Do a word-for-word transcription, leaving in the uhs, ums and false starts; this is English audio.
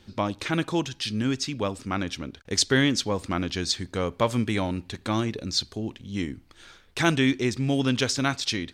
by Canaccord Genuity Wealth Management. Experienced wealth managers who go above and beyond to guide and support you. Can do is more than just an attitude.